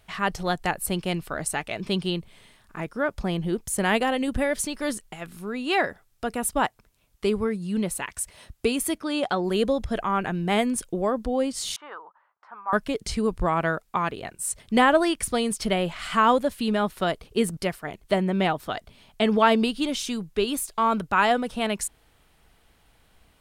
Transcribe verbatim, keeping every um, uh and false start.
had to let that sink in for a second, thinking, I grew up playing hoops and I got a new pair of sneakers every year. But guess what? They were unisex. Basically, a label put on a men's or boys' shoe to market to a broader audience. Natalie explains today how the female foot is different than the male foot and why making a shoe based on the biomechanics